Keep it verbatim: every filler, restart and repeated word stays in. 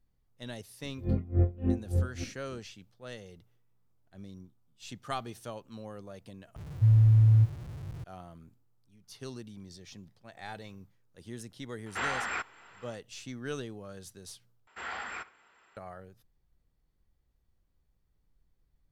And I think in the first show she played, I mean, she probably felt more like an um, utility musician, pl- adding, like, here's the keyboard, here's this. But she really was this star.